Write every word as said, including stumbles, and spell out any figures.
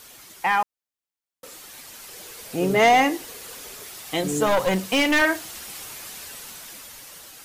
out. Amen. And so an inner